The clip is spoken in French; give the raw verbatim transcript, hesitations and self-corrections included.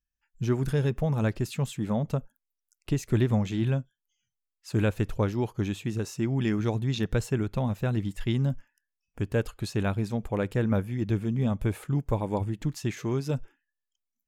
Je voudrais répondre à la question suivante. Qu'est-ce que l'Évangile ? Cela fait trois jours que je suis à Séoul et aujourd'hui j'ai passé le temps à faire les vitrines. Peut-être que c'est la raison pour laquelle ma vue est devenue un peu floue pour avoir vu toutes ces choses.